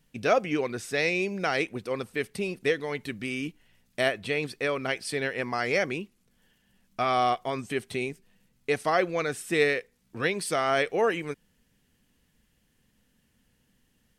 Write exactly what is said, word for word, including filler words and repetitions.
A E W on the same night, which on the fifteenth, they're going to be at James L. Knight Center in Miami uh, on the fifteenth. If I want to sit ringside or even